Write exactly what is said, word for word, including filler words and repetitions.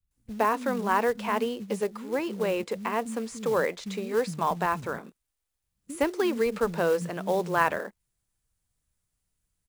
Bathroom ladder caddy is a great way to add some storage to your small bathroom. Simply repurpose an old ladder.